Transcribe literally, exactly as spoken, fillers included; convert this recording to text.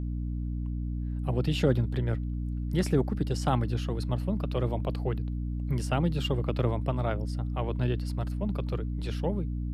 А вот еще один пример. Если вы купите самый дешевый смартфон, который вам подходит, не самый дешевый, который вам понравился, а вот найдете смартфон, который дешевый,